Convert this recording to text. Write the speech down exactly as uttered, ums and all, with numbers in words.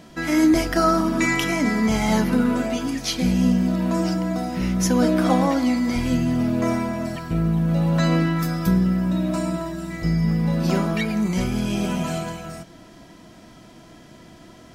An echo can never be changed, so I call your name.